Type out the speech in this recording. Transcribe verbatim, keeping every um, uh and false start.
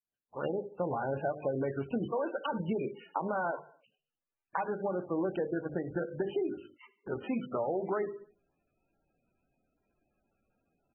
Granted, the Lions have playmakers too. So it's, I get it. I'm not, I just wanted to look at different things. The, the Chiefs, the Chiefs, the old great